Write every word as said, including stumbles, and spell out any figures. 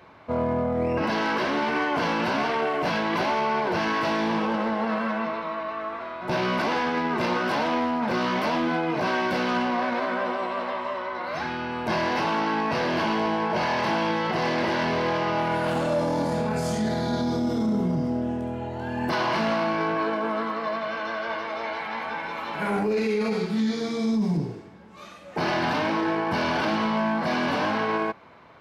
Way of you.